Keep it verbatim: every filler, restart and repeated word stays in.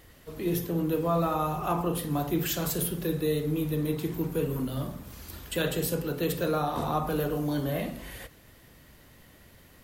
Este undeva la aproximativ șase sute de mii de metri cub pe lună, ceea ce se plătește la apele române.